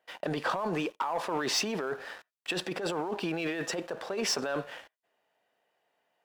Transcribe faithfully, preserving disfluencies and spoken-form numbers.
and become the alpha receiver just because a rookie needed to take the place of them